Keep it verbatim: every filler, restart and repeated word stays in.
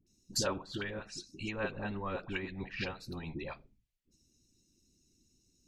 Southwest, he led Anwar trade missions to India.